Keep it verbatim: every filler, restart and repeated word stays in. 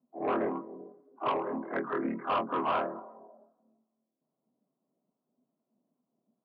Warning, hull integrity compromised.